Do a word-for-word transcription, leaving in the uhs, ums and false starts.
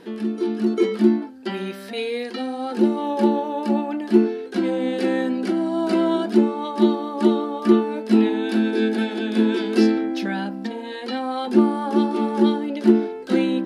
We feel alone in the darkness, trapped in a mind we